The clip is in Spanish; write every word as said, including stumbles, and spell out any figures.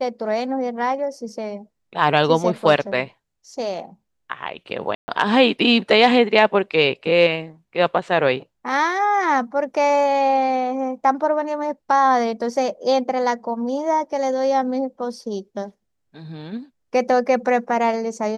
de truenos y rayos, sí se, Claro, sí algo se muy escucha. fuerte. Sí. Ay, qué bueno. Ay, y te ajedrear porque, ¿qué, qué va a pasar hoy? Ah, porque están por venir mis padres. Entonces, entre la comida que le doy a mis espositos, Ujú. que tengo que preparar el desayuno